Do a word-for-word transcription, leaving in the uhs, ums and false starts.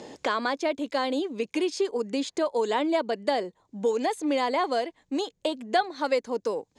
कामाच्या ठिकाणी विक्रीची उद्दिष्टं ओलांडल्याबद्दल बोनस मिळाल्यावर मी एकदम हवेत होतो.